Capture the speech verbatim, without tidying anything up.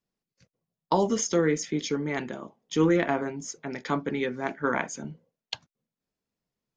All the stories feature Mandel, Julia Evans, and the company Event Horizon.